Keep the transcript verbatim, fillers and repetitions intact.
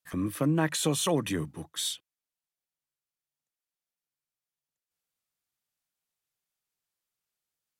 from Naxos Audiobooks.